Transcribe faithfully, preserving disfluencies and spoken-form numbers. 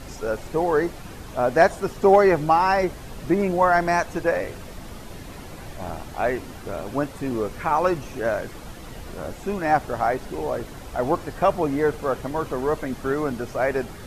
uh, story. Uh, that's the story of my being where I'm at today. Uh, I uh, went to college uh, uh, soon after high school. I, I worked a couple of years for a commercial roofing crew and decided